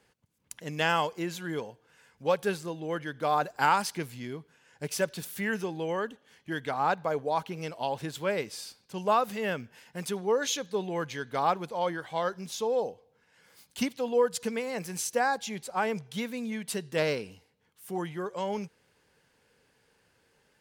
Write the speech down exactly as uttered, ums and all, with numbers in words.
And now, Israel, what does the Lord your God ask of you except to fear the Lord your God by walking in all his ways, to love him and to worship the Lord your God with all your heart and soul? Keep the Lord's commands and statutes I am giving you today for your own